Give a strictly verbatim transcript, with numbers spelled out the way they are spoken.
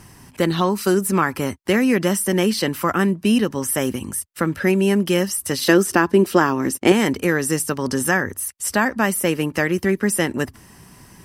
Then Whole Foods Market. They're your destination for unbeatable savings. From premium gifts to show-stopping flowers and irresistible desserts. Start by saving thirty-three percent with